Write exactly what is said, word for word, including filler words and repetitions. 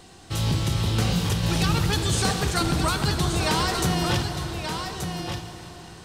We got a pencil sharp and drop it, rock like on the eyes.